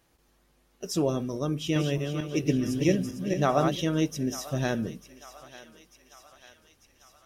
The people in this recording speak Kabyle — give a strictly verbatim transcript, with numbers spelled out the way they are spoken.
Ad twehmeḍ amek i d-mezgen neɣ amek i ttemsefhamen.